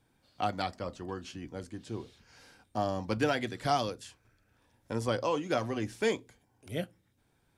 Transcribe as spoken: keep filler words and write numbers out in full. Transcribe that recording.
I knocked out your worksheet. Let's get to it. Um, but then I get to college, and it's like, oh, you got to really think. Yeah.